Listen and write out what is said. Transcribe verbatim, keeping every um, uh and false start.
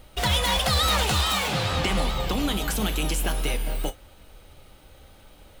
でもどんなにクソな現実だって